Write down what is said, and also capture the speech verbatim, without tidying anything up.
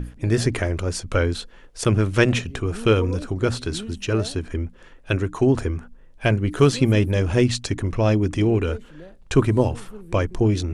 In this account, I suppose, some have ventured to affirm that Augustus was jealous of him and recalled him, and because he made no haste to comply with the order, took him off by poison.